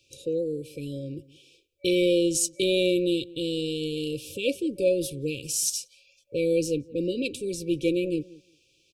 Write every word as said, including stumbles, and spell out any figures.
horror film is in uh, Pfeiffer Goes West. There is a, a moment towards the beginning of